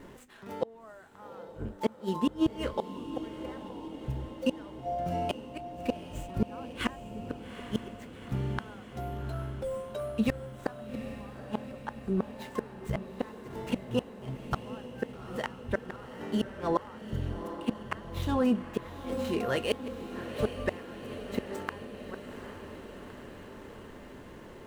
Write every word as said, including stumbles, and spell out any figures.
or um, an E D, or for example, you know, in this case, not having to eat, um, your stomach didn't want to handle as much foods. In fact, taking a lot of foods after not eating a lot can actually damage you. Like, it, it's actually bad to just